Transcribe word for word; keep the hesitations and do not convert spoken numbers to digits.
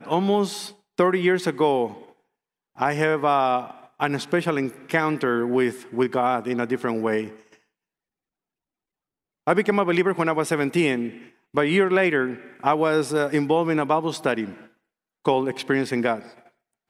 Almost thirty years ago, I have uh, an special encounter with, with God in a different way. I became a believer when I was seventeen, but a year later, I was uh, involved in a Bible study called Experiencing God.